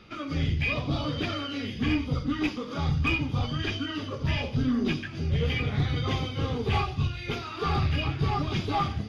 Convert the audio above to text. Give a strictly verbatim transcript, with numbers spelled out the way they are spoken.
Enemy, a public enemy, use the fuse, the black fuse, I refuse the false fuse. They even have it on the nose. Don't believe it. What, what, what, what?